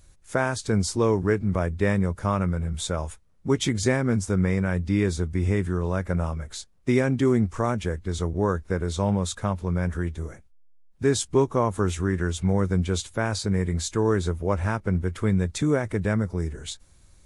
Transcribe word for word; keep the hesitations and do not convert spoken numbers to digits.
Fast and Slow, written by Daniel Kahneman himself, which examines the main ideas of behavioral economics. The Undoing Project is a work that is almost complementary to it. This book offers readers more than just fascinating stories of what happened between the two academic leaders.